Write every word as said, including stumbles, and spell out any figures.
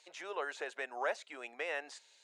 Jewelers has been rescuing men